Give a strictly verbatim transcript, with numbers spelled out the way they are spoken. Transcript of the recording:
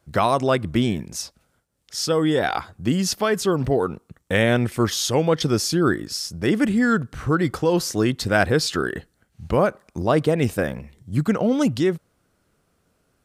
godlike beings. So yeah, these fights are important, and for so much of the series, they've adhered pretty closely to that history. But like anything, you can only give